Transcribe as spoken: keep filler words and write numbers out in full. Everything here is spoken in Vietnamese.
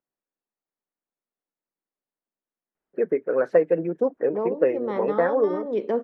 Cái việc rằng là xây kênh YouTube để mà kiếm Đúng, tiền nhưng mà quảng nó cáo luôn á. nó nhiều đôi